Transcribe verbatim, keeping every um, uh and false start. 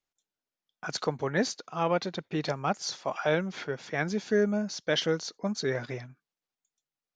Als Komponist arbeitete Peter Matz vor allem für Fernsehfilme, Specials und Serien.